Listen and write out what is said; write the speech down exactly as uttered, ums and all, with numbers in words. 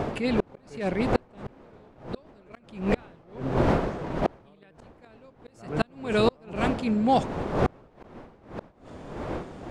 que Lucrecia Rita está número dos del ranking galgo y la chica López está número dos del ranking mosco.